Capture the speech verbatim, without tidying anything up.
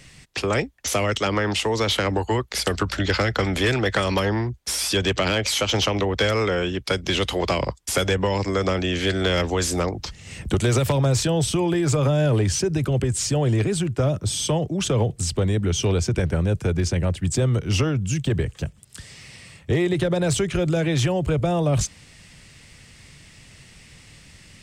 plein. Ça va être la même chose à Sherbrooke. C'est un peu plus grand comme ville, mais quand même, s'il y a des parents qui cherchent une chambre d'hôtel, euh, il est peut-être déjà trop tard. Ça déborde là, dans les villes avoisinantes. Toutes les informations sur les horaires, les sites des compétitions et les résultats sont ou seront disponibles sur le site Internet des cinquante-huitièmes Jeux du Québec. Et les cabanes à sucre de la région préparent leur